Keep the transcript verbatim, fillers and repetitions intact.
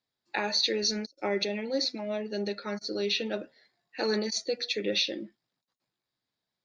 Asterisms are generally smaller than the constellation of Hellenistic tradition.